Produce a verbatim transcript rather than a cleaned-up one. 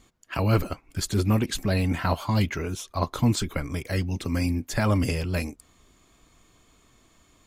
However, this does not explain how hydras are consequently able to maintain telomere length.